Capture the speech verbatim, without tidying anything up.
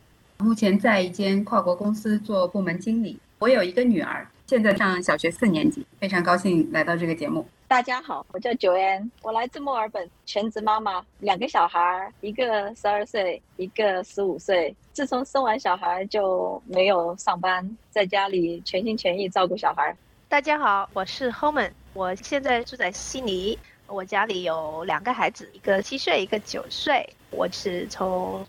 目前在一间跨国公司做部门经理。我有一个女儿，现在上小学四年级，非常高兴来到这个节目。大家好，我叫 Joanne， 我来自墨尔本，全职妈妈，两个小孩，一个十二岁，一个十五岁。自从生完小孩就没有上班，在家里全心全意照顾小孩。大家好，我是 Homan， 我现在住在悉尼，我家里有两个孩子，一个七岁，一个九岁。我是从